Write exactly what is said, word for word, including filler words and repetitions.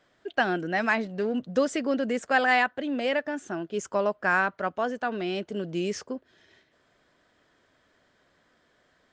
Cantando, né, mas do do segundo disco ela é a primeira canção, quis colocar propositalmente no disco.